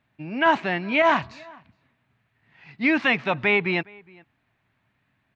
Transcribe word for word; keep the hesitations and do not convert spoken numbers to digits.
Nothing yet. You think the baby in